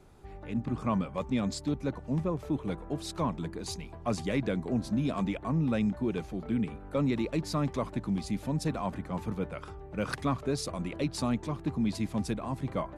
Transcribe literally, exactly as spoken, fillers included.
en programme wat nie aanstootlik, onwelvoeglik of skadelik is nie. As jy dink ons nie aan die aanlyn kode voldoen nie, kan jy die Uitsaai Klagtekommissie van Suid-Afrika verwittig. Rig klagtes aan die Uitsaai Klagtekommissie van Suid-Afrika